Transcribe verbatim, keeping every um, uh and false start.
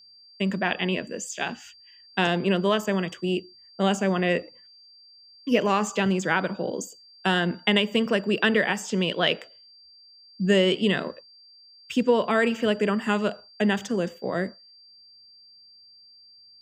think about any of this stuff. Um, you know, the less I want to tweet, the less I want to get lost down these rabbit holes. Um, and I think like we underestimate like the, you know, people already feel like they don't have a, enough to live for.